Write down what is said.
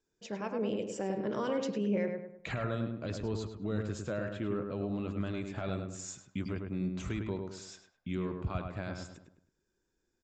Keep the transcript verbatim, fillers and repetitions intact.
Thanks for having me. It's um, an honour to be here. Caroline, I suppose where to start, you're a woman of many talents. You've written three books, your podcast